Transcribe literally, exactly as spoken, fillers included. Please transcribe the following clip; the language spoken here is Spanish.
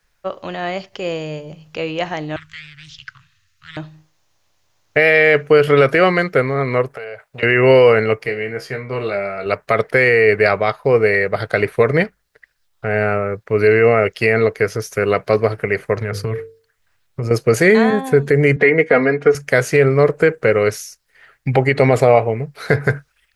Una vez que, que vivías al norte de México. Bueno, Eh, pues relativamente, ¿no? Al norte. Yo vivo en lo que viene siendo la, la parte de abajo de Baja California. Eh, pues yo vivo aquí en lo que es este La Paz, Baja California Sur. Entonces, pues sí, se- ah, técni- técnicamente es casi el norte, pero es un poquito más abajo, ¿no?